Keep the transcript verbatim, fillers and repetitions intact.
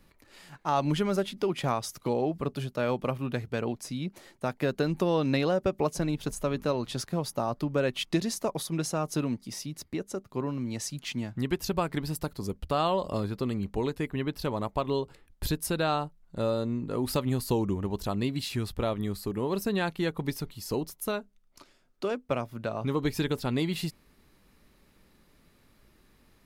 A můžeme začít tou částkou, protože ta je opravdu dechberoucí. Tak tento nejlépe placený představitel českého státu bere čtyři sta osmdesát sedm tisíc pět set korun měsíčně. Mě by třeba, kdyby ses takto zeptal, že to není politik, mě by třeba napadl předseda uh, ústavního soudu, nebo třeba nejvyššího správního soudu, nebo prostě nějaký jako vysoký soudce. To je pravda. Nebo bych si řekl třeba nejvyšší